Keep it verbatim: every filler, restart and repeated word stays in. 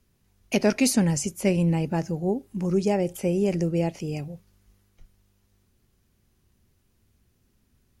Etorkizunaz hitz egin nahi badugu, burujabetzei heldu behar diegu.